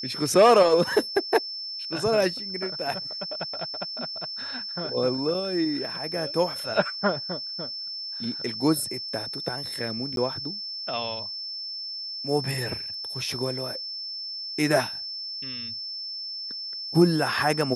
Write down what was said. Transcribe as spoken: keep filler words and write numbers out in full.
مش خساره والله. مش خساره ال عشرين جنيه بتاعتي. والله حاجه تحفه. الجزء بتاع توت عنخ امون لوحده اه مبهر. تخش جوه اللي هو ايه ده، امم كل حاجه